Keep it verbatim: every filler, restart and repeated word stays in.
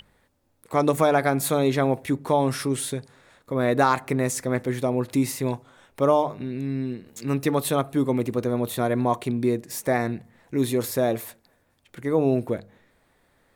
quando fai la canzone diciamo più conscious come Darkness, che a me è piaciuta moltissimo, però mh, non ti emoziona più come ti poteva emozionare Mockingbird, Stan, Lose Yourself, perché comunque